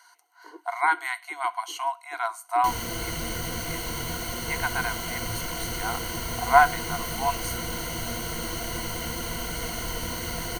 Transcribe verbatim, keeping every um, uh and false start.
Раби Акива пошел и раздал им. Некоторое время спустя Раби Тарфон